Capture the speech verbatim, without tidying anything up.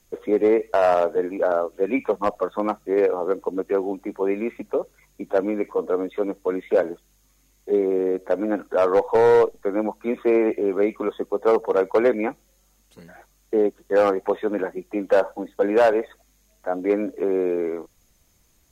refiere a, del, a delitos, ¿no? Personas que habían cometido algún tipo de ilícito y también de contravenciones policiales. Eh, también arrojó, tenemos quince eh, vehículos secuestrados por alcoholemia, sí. eh, que quedaron a disposición de las distintas municipalidades. También eh,